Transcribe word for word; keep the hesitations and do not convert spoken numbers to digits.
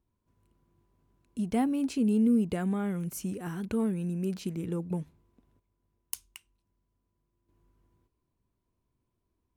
Ìdá méjì nínú ìdá márùn-ún ti àádọ́rin ní méjìlélọ́gbọ̀n.